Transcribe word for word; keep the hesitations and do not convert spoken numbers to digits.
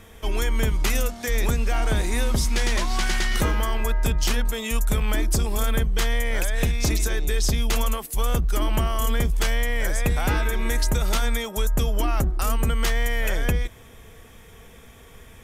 Women built that, when got a hip snatch. Come on with the drip and you can make two hundred bands. Ay. She said that she wanna fuck on my OnlyFans. Ay. I done mixed the honey with the wok, I'm the man. Ay.